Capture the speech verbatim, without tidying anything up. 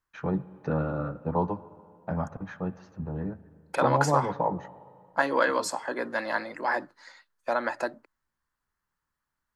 شوية آه، إرادة، هيبقى محتاج شوية استمرارية. كلامك فالموضوع هيبقى صح. صعب شوية. ايوه ايوه صح جدا، يعني الواحد فعلا محتاج